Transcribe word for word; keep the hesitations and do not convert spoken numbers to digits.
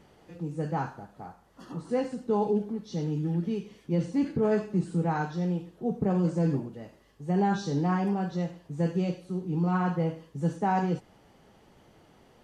zadataka. U sve su to uključeni ljudi, jer svi projekti su rađeni upravo za ljude, za naše najmlađe, za djecu i mlade, za starije.